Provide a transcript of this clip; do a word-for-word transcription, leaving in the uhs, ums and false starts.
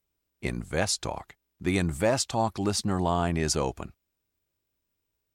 InvestTalk. The InvestTalk listener line is open.